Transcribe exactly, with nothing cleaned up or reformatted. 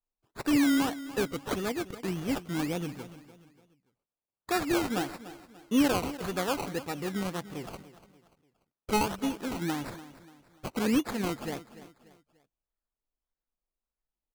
Именно этот человек и есть моя любовь. Каждый из нас не раз задавал себе подобные вопросы. Каждый из нас стремится научать